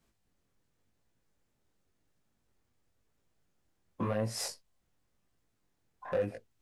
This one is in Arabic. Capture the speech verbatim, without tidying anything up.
ماشي. حلو.